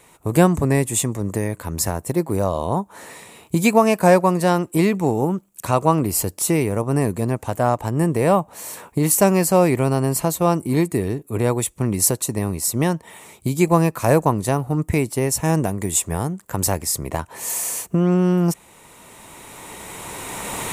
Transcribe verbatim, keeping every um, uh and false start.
의견 보내주신 분들 감사드리고요. 이기광의 가요광장 일부 가광 리서치 여러분의 의견을 받아봤는데요. 일상에서 일어나는 사소한 일들 의뢰하고 싶은 리서치 내용 있으면 이기광의 가요광장 홈페이지에 사연 남겨주시면 감사하겠습니다. 음...